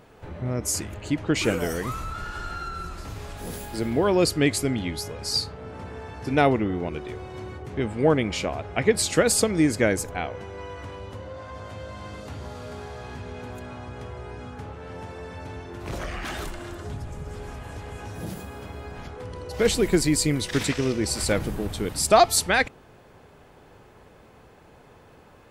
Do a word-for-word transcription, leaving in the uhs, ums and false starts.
Let's see. Keep crescendoing. Because it more or less makes them useless. So now what do we want to do? We have Warning Shot. I could stress some of these guys out. Especially because he seems particularly susceptible to it. Stop smacking!